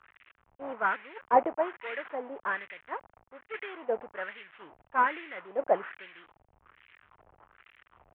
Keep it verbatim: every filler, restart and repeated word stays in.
ఈ వాగు అటుపై కోడకల్లి ఆనకట్ట ఉప్పుటేరులోకి ప్రవహించి కాళీ నదిలో కలుస్తుంది.